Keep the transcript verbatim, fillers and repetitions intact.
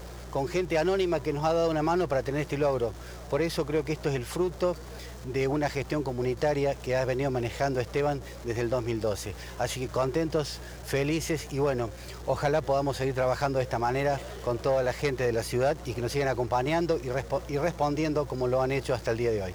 con gente anónima que nos ha dado una mano para tener este logro. Por eso creo que esto es el fruto de una gestión comunitaria que ha venido manejando Esteban desde el dos mil doce. Así que contentos, felices y bueno, ojalá podamos seguir trabajando de esta manera con toda la gente de la ciudad y que nos sigan acompañando y, resp- y respondiendo como lo han hecho hasta el día de hoy.